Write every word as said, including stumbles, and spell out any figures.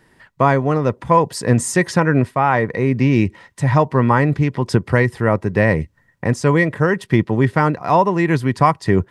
by one of the popes in six hundred five A D to help remind people to pray throughout the day. And so we encourage people. We found all the leaders we talked to